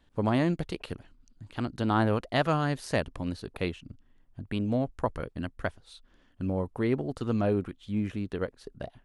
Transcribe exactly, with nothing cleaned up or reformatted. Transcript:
For my own particular, I cannot deny that whatever I have said upon this occasion had been more proper in a preface, and more agreeable to the mode which usually directs it there.